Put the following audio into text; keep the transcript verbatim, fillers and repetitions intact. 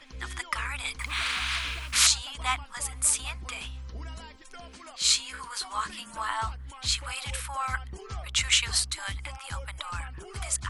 of the garden. She that was enceinte. She who was walking while she waited for Petruchio stood at the open door with his